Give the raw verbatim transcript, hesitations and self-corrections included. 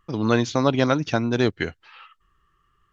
Bunlar insanlar genelde kendileri yapıyor.